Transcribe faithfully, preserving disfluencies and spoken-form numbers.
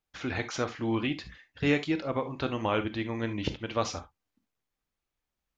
Teuftelhexafluorid reagiert aber unter Normalbedingungen nicht mit Wasser.